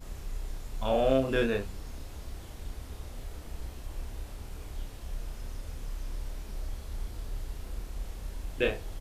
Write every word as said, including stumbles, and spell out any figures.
어, 네네. 네.